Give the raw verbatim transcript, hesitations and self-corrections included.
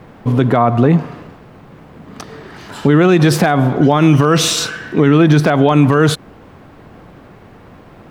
of the godly. We really just have one verse. We really just have one verse.